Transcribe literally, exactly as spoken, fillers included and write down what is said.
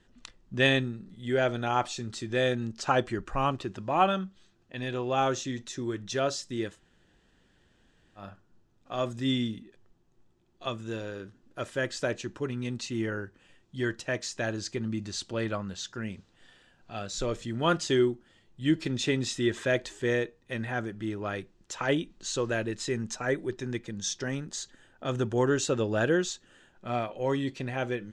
then you have an option to then type your prompt at the bottom, and it allows you to adjust the uh, of the of the effects that you're putting into your your text that is going to be displayed on the screen. Uh, so if you want to, you can change the effect fit and have it be like tight so that it's in tight within the constraints of the borders of the letters, uh, or you can have it